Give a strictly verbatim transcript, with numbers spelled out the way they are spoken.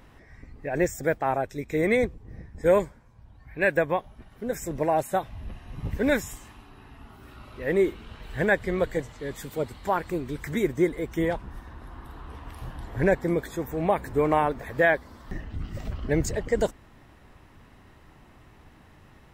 يعني السبيطارات اللي كاينين. شوف حنا دابا في نفس البلاصه، في نفس يعني هنا كما كتشوفوا هذا الباركينغ الكبير ديال ايكيا، هنا كما كتشوفوا ماكدونالد حداك. انا متاكد